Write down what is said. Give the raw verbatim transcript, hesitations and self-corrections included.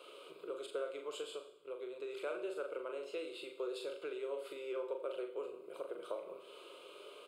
Lo que espero aquí, pues eso, lo que bien te dije antes, la permanencia, y si puede ser playoff y o Copa del Rey, pues mejor que mejor, ¿no?